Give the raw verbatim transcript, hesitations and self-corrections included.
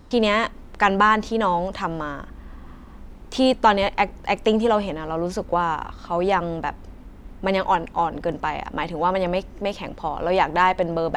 ทีเนี้ยการบ้านที่น้องทำมาที่ตอนนี้ acting ที่เราเห็นอะเรารู้สึกว่าเขายังแบบมันยังอ่อนๆเกินไปอะหมายถึงว่ามันยังไม่ไม่แข็งพอเราอยากได้เป็นเบอร์แบ